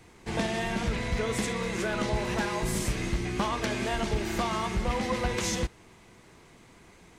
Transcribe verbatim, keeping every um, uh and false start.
Man goes to his animal house on an animal farm, no relation.